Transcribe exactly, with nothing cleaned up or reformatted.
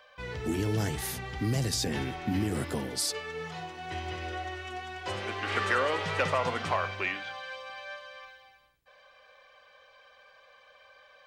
Real life, medicine, miracles. Mister Shapiro, step out of the car, please.